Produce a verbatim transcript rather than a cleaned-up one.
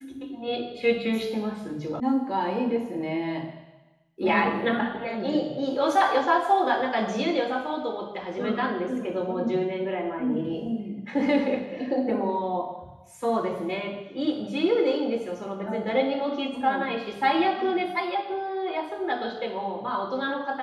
的に集中してます、うちは。なんかいいですね。いや、なんかね、いいいい良さ良さそうだ、なんか自由で良さそうと思って始めたんでうん、うん、すけども、じゅうねんぐらい前うん、に。うん。でも、そうですね、い自由でいいんですよ。その別に誰にも気使わうん。ないし、最悪ね、最悪休んだとしても、まあ、大人の方